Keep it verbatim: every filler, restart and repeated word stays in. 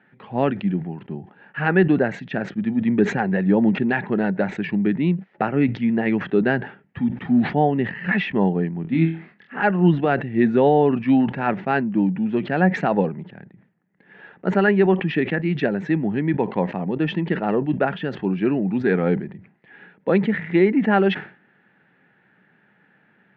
کار گیر آورد و همه دو دستی چسبیده بودیم به صندلیامون که نکنه دستشون بدیم. برای گیر نیافتادن تو طوفان خشم آقای مدیر هر روز باید هزار جور ترفند و دوز و کلک سوار میکردیم. مثلا یه بار تو شرکت یه جلسه مهمی با کارفرما داشتیم که قرار بود بخشی از پروژه رو اون روز ارائه بدیم. با اینکه خیلی تلاش